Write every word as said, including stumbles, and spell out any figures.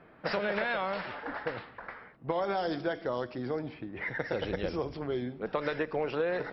C'en est un, hein. Bon, elle arrive, d'accord, ok, ils ont une fille. C'est génial. Ils ont trouvé une. Le temps de la décongeler.